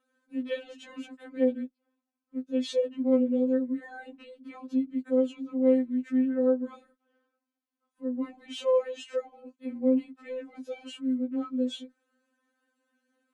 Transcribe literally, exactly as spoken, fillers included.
The dangers are committed. But they said to one another, we are indeed guilty because of the way we treated our brother. For when we saw his trouble, and when he pleaded with us, we would not listen.